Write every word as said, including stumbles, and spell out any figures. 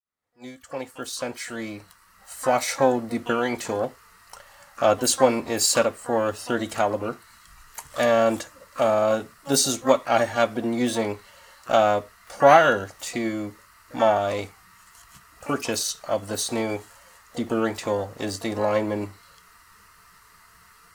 new twenty-first century flush hole deburring tool. Uh, this one is set up for thirty caliber, and uh, this is what I have been using uh, prior to my purchase of this new deburring tool, is the Lineman